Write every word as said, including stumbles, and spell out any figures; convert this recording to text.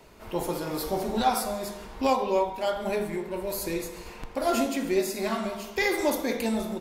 Estou fazendo as configurações, logo logo trago um review para vocês, para a gente ver se realmente teve umas pequenas mudanças.